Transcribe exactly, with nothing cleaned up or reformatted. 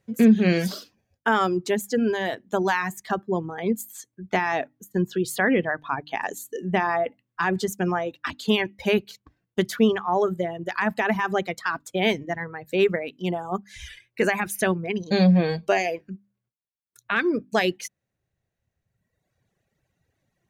Mm-hmm. Um, just in the, the last couple of months that since we started our podcast, that I've just been like, I can't pick between all of them. I've got to have like a top ten that are my favorite, you know, because I have so many. Mm-hmm. But I'm like